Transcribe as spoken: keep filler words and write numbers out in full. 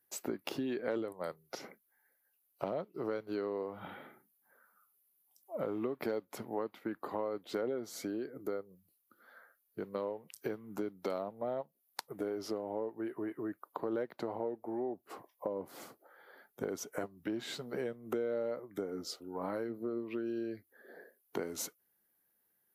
It's the key element. Uh, when you uh, look at what we call jealousy, then, you know, in the Dharma, there is a whole, we, we, we collect a whole group of, there's ambition in there, there's rivalry, there's